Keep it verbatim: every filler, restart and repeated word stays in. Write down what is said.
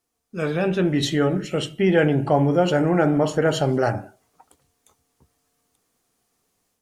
Les grans ambicions respiren incòmodes en una atmosfera semblant.